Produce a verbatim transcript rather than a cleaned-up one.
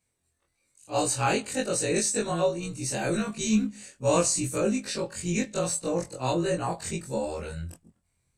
Als Heike das erste Mal in die Sauna ging, war sie völlig schockiert, dass dort alle nackig waren.